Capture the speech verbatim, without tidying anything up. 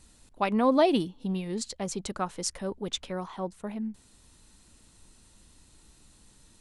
Quite an old lady, he mused as he took off his coat, which Carol held for him.